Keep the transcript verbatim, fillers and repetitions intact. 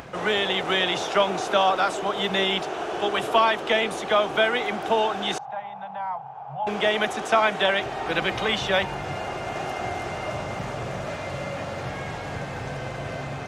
A really, really strong start, that's what you need. But with five games to go, very important you stay in the now. One game at a time, Derek. Bit of a cliche.